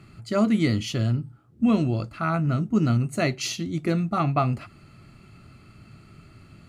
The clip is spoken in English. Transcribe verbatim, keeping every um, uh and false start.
焦的眼神问我他能不能再吃一根棒棒糖。